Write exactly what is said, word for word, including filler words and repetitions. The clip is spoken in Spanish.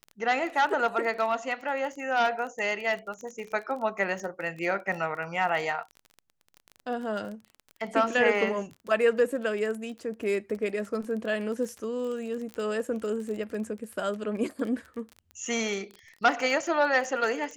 Gran escándalo, porque como siempre había sido algo seria, entonces sí fue como que le sorprendió que no bromeara ya. Ajá. Entonces, sí, claro, como varias veces le habías dicho que te querías concentrar en los estudios y todo eso, entonces ella pensó que estabas bromeando. Sí, más que yo solo le, se lo dije así